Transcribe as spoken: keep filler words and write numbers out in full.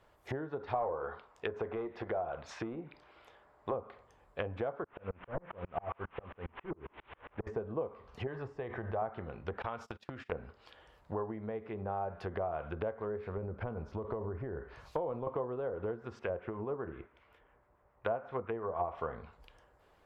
Here's a tower. It's a gate to God. See? Look. And Jefferson and Franklin offered something too. They said, look, here's a sacred document, the Constitution, where we make a nod to God. The Declaration of Independence, look over here. Oh, and look over there. There's the Statue of Liberty. That's what they were offering.